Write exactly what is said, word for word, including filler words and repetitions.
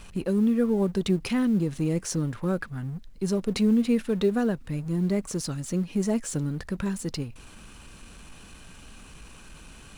The only reward that you can give the excellent workman is opportunity for developing and exercising his excellent capacity.